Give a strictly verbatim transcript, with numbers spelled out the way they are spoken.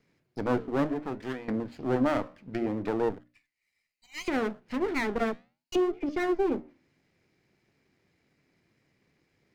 The most wonderful dreams were not being delivered. 还有很好的心去相信。